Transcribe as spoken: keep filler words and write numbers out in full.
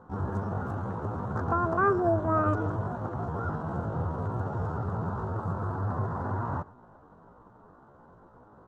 Kalahiran.